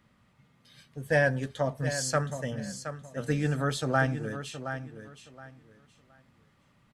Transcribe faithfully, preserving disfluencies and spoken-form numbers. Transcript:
Then you taught me something, something of the universal language.